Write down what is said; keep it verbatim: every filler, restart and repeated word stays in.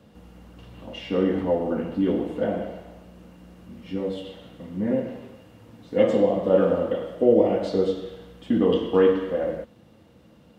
I'll show you how we're going to deal with that in just a minute. So that's a lot better now. I've got full access to those brake pads.